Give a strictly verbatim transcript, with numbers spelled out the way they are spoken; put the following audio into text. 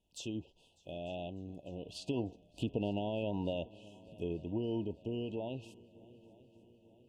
to um, uh, still keeping an eye on the, the, the world of bird life.